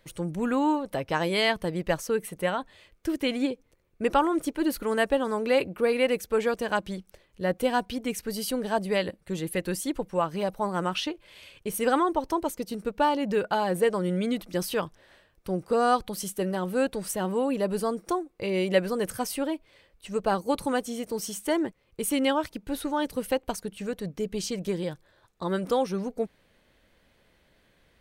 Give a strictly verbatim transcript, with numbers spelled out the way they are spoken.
Ton boulot, ta carrière, ta vie perso, et cetera. Tout est lié. Mais parlons un petit peu de ce que l'on appelle en anglais « graded exposure therapy », la thérapie d'exposition graduelle, que j'ai faite aussi pour pouvoir réapprendre à marcher. Et c'est vraiment important parce que tu ne peux pas aller de A à Z en une minute, bien sûr. Ton corps, ton système nerveux, ton cerveau, il a besoin de temps et il a besoin d'être rassuré. Tu ne veux pas retraumatiser ton système et c'est une erreur qui peut souvent être faite parce que tu veux te dépêcher de guérir. En même temps, je vous comprends.